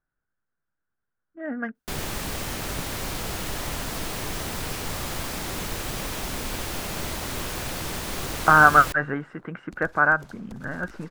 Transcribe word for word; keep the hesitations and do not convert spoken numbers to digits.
É, mas Ah, mas aí você tem que se preparar bem, né? Assim,